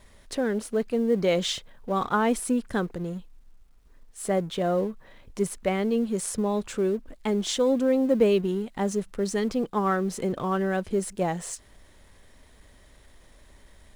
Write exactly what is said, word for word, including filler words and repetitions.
turns licking the dish while I see company," said Joe, disbanding his small troop and shouldering the baby as if presenting arms in honor of his guest.